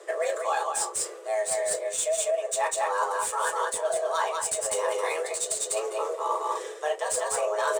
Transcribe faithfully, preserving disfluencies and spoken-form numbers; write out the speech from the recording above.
The recoils. They're, they're, they're shooting the projectile out the front. It's really light. It's two and a half grams. It's just a ding ding ball. But it doesn't weigh nothing.